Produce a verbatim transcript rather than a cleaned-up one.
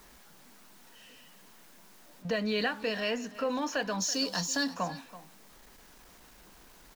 Daniela Pérez commence à danser à cinq ans.